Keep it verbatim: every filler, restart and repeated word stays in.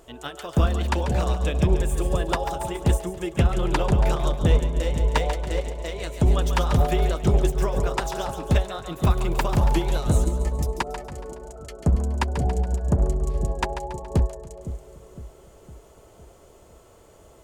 Einfach weil ich Bock hab, denn du bist so ein Lauch, als lebtest du vegan und low carb. Ey, ey, ey, ey, ey, hast du mein Sprachfehler, du bist Broker als Straßenpenner in fucking Favelas.